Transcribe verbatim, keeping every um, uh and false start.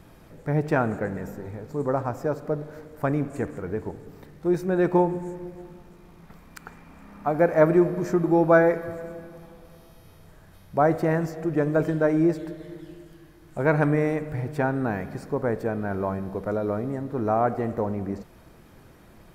पहचान करने से है। तो बड़ा हास्यास्पद फनी चैप्टर है। देखो तो इसमें देखो अगर every should go bye by chance to jungles in the east, अगर हमें पहचानना है, किसको पहचानना है? लॉयन को। पहला लॉयन यानी तो लार्ज एंड टॉनी बीस्ट।